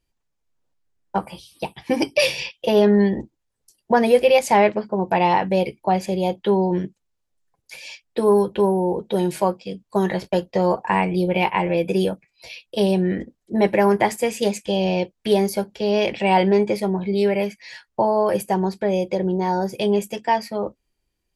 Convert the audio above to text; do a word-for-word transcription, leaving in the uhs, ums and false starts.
Ok, ya. Em, bueno, yo quería saber, pues, como para ver cuál sería tu, tu, tu, tu enfoque con respecto al libre albedrío. Em, me preguntaste si es que pienso que realmente somos libres o estamos predeterminados. En este caso,